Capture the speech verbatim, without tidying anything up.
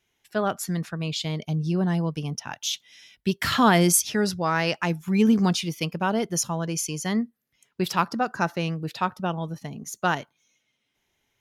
fill out some information, and you and I will be in touch. Because here's why I really want you to think about it this holiday season. We've talked about cuffing. We've talked about all the things, but